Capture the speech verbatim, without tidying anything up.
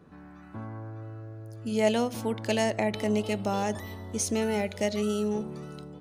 yellow food colour add करने के बाद इसमें मैं ऐड कर रही हूँ